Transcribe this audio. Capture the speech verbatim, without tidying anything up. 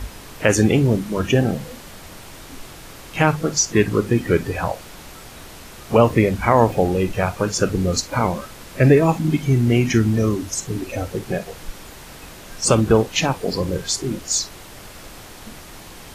as in England more generally. Catholics did what they could to help. Wealthy and powerful lay Catholics had the most power, and they often became major nodes in the Catholic network. Some built chapels on their estates.